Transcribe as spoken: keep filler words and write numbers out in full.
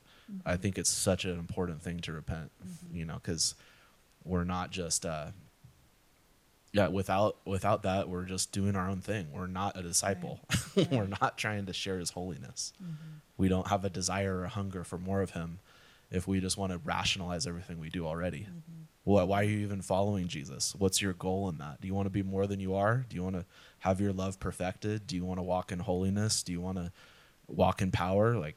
Mm-hmm. I think it's such an important thing to repent, mm-hmm. you know, because we're not just, uh, yeah, without without that, we're just doing our own thing. We're not a disciple. Right. Right. We're not trying to share his holiness. Mm-hmm. We don't have a desire or a hunger for more of him if we just want to rationalize everything we do already. Mm-hmm. Well, why are you even following Jesus? What's your goal in that? Do you want to be more than you are? Do you want to have your love perfected? Do you want to walk in holiness? Do you want to walk in power? Like,